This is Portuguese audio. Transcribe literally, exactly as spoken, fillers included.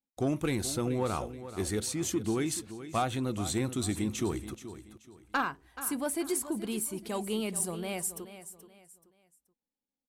Compreensão oral. Exercício dois, página duzentos e vinte e oito. A. Se você descobrisse que alguém é desonesto...